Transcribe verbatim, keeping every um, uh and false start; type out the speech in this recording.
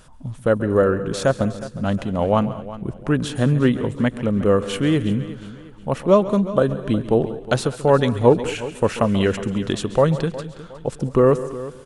On February the seventh, nineteen oh one, with Prince Henry of Mecklenburg-Schwerin, was welcomed by the people as affording hopes, for some years to be disappointed, of the birth